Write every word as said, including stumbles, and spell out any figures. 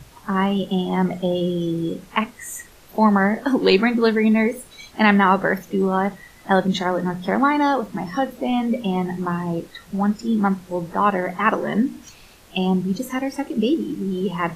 I am a ex-former labor and delivery nurse, and I'm now a birth doula. I live in Charlotte, North Carolina with my husband and my twenty-month-old daughter, Adeline. And we just had our second baby. We had